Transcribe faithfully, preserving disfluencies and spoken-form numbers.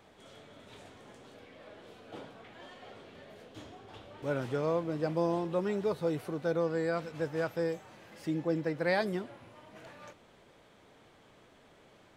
Bueno, yo me llamo Domingo, soy frutero de, desde hace cincuenta y tres años.